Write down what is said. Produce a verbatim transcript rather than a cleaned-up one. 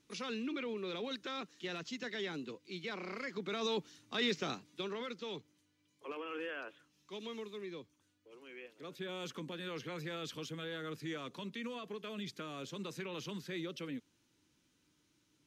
Al número uno de la Vuelta, que a la Chita Callando, y ya recuperado, ahí está, don Roberto. Hola, buenos días. ¿Cómo hemos dormido? Pues muy bien. Gracias, compañeros, gracias, José María García. Continúa Protagonistas, Onda Cero a las once y ocho minutos.